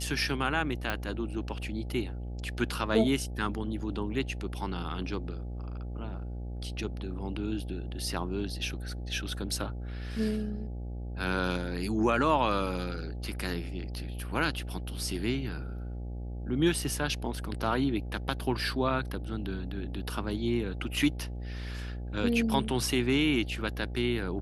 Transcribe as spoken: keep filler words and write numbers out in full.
ce chemin-là, mais tu as, as d'autres opportunités. Tu peux travailler, si tu as un bon niveau d'anglais, tu peux prendre un, un job, euh, voilà, un petit job de vendeuse, de, de serveuse, des choses, des choses comme ça. Mmh. Euh, et, ou alors, euh, t'es, t'es, voilà, tu prends ton C V. Euh, le mieux, c'est ça, je pense, quand tu arrives et que tu n'as pas trop le choix, que tu as besoin de, de, de travailler euh, tout de suite. Euh, mmh. Tu prends ton C V et tu vas taper euh, au